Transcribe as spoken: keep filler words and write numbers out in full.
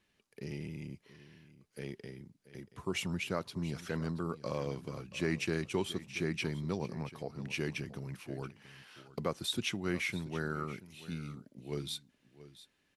a a a, a person reached out to me, a family member of uh, J J, Joseph J J Millet, I'm going to call him J J going forward, about the situation where he was